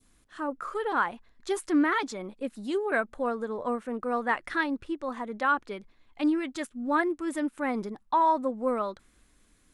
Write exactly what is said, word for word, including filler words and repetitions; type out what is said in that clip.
How could I? Just imagine if you were a poor little orphan girl that kind people had adopted, and you were just one bosom friend in all the world.